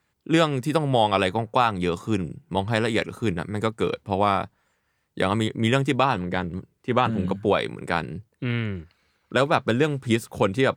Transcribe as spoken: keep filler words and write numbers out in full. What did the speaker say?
เรื่องที่ต้องมองอะไรกว้างๆเยอะขึ้นมองให้ละเอียดขึ้นนะมันก็เกิดเพราะว่าอย่างมีมีเรื่องที่บ้านเหมือนกันที่บ้านผมก็ป่วยเหมือนกันอืมแล้วแบบเป็นเรื่องพีซคนที่แบบ